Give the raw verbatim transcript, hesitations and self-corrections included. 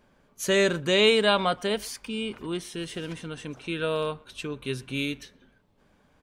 Cerdeira Matewski, łysy siedemdziesiąt osiem kilo, kciuk jest git.